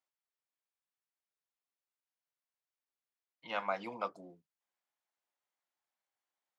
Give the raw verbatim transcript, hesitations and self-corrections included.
อย่ามายุ่งกับกู